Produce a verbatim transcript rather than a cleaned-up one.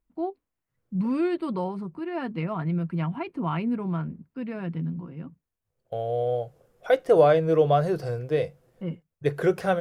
꼭 물도 넣어서 끓여야 돼요? 아니면 그냥 화이트 와인으로만 끓여야 되는 거예요? 어, 화이트 와인으로만 해도 되는데, 네. 근데 그렇게 하면